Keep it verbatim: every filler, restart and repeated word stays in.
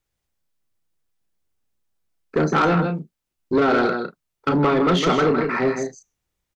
كأس عالم. لا لا لا، هم يمشوا عماد النحاس.